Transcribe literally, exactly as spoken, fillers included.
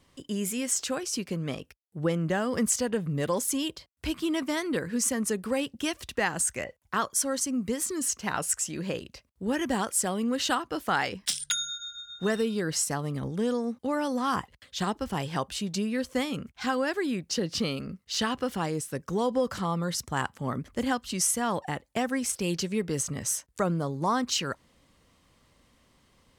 Easiest choice you can make. Window instead of middle seat? Picking a vendor who sends a great gift basket? Outsourcing business tasks you hate? What about selling with Shopify? Whether you're selling a little or a lot, Shopify helps you do your thing, however you cha-ching. Shopify is the global commerce platform that helps you sell at every stage of your business. From the launch your